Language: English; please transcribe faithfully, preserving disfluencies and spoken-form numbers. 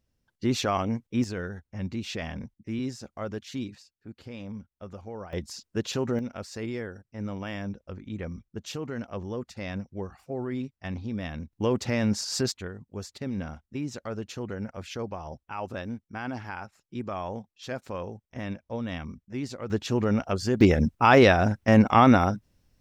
Dishon, Ezer, and Dishan. These are the chiefs who came of the Horites, the children of Seir in the land of Edom. The children of Lotan were Hori and Heman. Lotan's sister was Timnah. These are the children of Shobal, Alvan, Manahath, Ebal, Shepho, and Onam. These are the children of Zibeon, Aya, and Anna.